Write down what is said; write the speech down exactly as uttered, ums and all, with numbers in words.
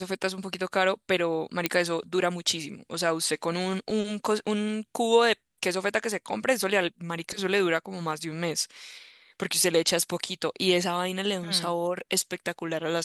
oferta es un poquito caro, pero marica, eso dura muchísimo. O sea, usted con un, un, cos- un cubo de queso feta que se compre, eso le, al- marica, eso le dura como más de un mes, porque usted le echa es poquito y esa vaina le da un Mm. sabor espectacular a las